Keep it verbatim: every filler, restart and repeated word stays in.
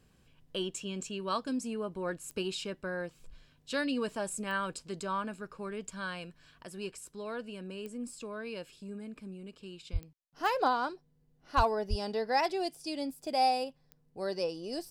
A T and T welcomes you aboard Spaceship Earth. Journey with us now to the dawn of recorded time as we explore the amazing story of human communication. Hi, Mom. How were the undergraduate students today? Were they useful?